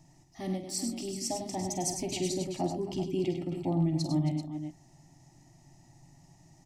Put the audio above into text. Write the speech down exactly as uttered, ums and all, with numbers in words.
Hanetsuki sometimes has pictures of kabuki theater performers on it.